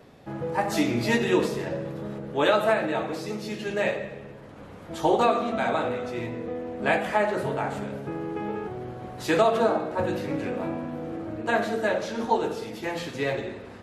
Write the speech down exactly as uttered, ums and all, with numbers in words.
他紧接着又写，我要在两个星期之内筹到一百万美金来开这所大学。写到这他就停止了，但是在之后的几天时间里，